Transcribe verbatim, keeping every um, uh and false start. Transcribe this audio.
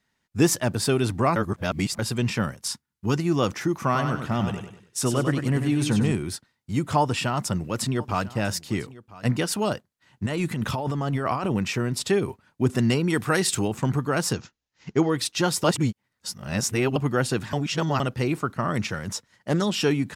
This episode is brought to you by Progressive Insurance. Whether you love true crime or comedy, celebrity interviews or news, you call the shots on what's in your podcast queue. And guess what? Now you can call them on your auto insurance too with the Name Your Price tool from Progressive. It works just like we. They will Progressive how we show them how to pay for car insurance, and they'll show you